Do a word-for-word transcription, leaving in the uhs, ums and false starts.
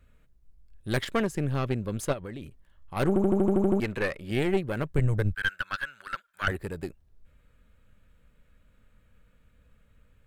லக்ஷ்மண சின்ஹாவின் வம்சாவளி அருண் என்ற ஏழை வனப்பெண்ணுடன் பிறந்த மகன் மூலம் வாழ்கிறது.